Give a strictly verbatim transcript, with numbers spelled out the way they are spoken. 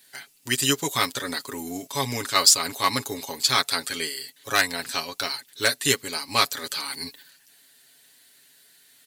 วิทยุเพื่อความตระหนักรู้ข้อมูลข่าวสารความมั่นคงของชาติทางทะเลรายงานข่าวอากาศและเทียบเวลามาตรฐาน